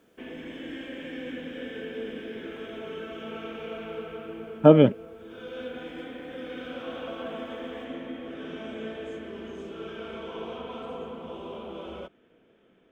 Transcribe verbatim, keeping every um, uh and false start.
Tabii.